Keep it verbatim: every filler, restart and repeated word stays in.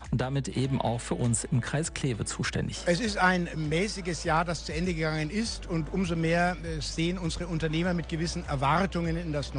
Damit eben auch für uns im Kreis Kleve zuständig. Es ist ein mäßiges Jahr, das zu Ende gegangen ist und umso mehr sehen unsere Unternehmer mit gewissen Erwartungen in das